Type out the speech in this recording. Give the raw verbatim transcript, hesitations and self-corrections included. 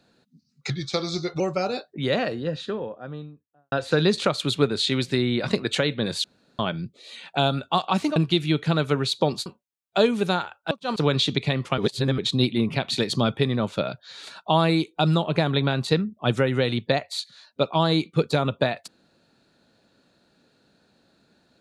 Could you tell us a bit more about it? Yeah, yeah, sure. I mean, uh, so Liz Truss was with us. She was the, I think, the trade minister at the time. Um, I, I think I can give you a kind of a response over that. I'll jump to when she became Prime Minister, which neatly encapsulates my opinion of her. I am not a gambling man, Tim. I very rarely bet, but I put down a bet